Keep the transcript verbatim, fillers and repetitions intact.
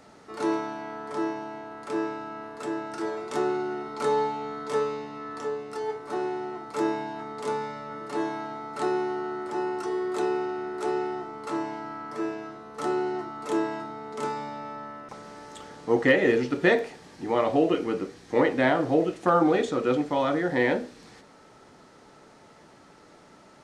Okay, there's the pick. You want to hold it with the point down, hold it firmly so it doesn't fall out of your hand.